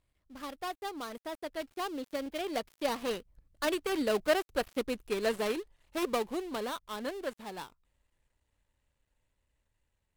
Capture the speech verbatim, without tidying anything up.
भारताचं माणसासकटच्या मिशनकडे लक्ष आहे आणि ते लवकरच प्रक्षेपित केलं जाईल हे बघून मला आनंद झाला.